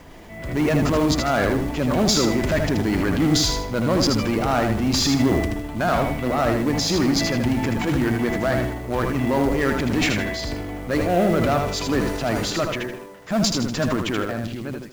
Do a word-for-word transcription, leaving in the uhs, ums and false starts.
The enclosed aisle can also effectively reduce the noise of the I D C room. Now, the iWin series can be configured with rack or in low air conditioners. They all adopt split-type structure, constant temperature and humidity.